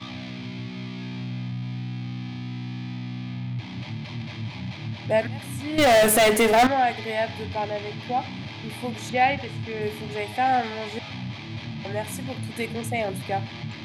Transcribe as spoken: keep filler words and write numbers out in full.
Bah, merci, euh, ça a été vraiment agréable de parler avec toi. Il faut que j'y aille parce qu'il faut que j'aille faire à manger. Merci pour tous tes conseils en tout cas.